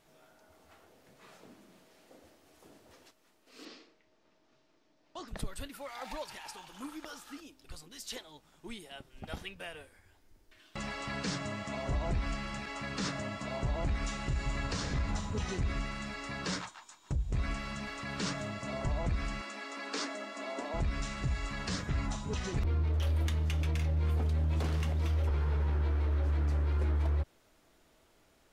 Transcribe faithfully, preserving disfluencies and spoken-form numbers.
Welcome to our twenty-four hour broadcast of the Movie Buzz theme, because on this channel, we have nothing better.